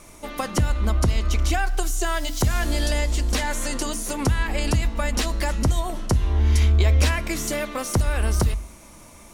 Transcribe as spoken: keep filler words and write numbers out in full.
Упадет на плечи, к черту все, ничего не лечит. Я сойду с ума или пойду ко дну. Я, как и все, простой разве